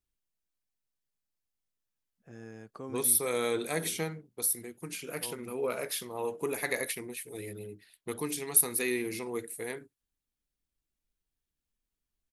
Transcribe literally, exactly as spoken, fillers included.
آه بص، كوميدي. آه، الاكشن بس ما يكونش الاكشن اللي هو اكشن على كل حاجه اكشن، مش يعني ما يكونش مثلا زي جون ويك، فاهم؟